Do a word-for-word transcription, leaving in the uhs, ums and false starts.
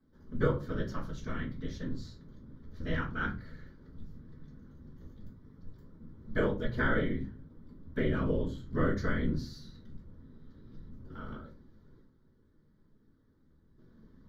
built for the tough Australian conditions, for the outback. Built that carry B doubles, road trains, uh,